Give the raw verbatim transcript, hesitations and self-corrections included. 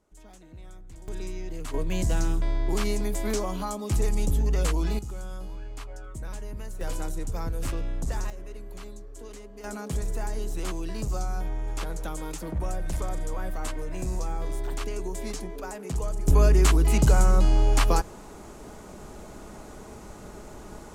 Only you they hold me down. Who hit me free or harm will take me to the holy ground. Now they mess me as I say pano so die. Very couldn't so they be an interest I say Oliver. Can't stand man to boy before my wife I go new house. I take go fit to buy me coffee before they go to camp.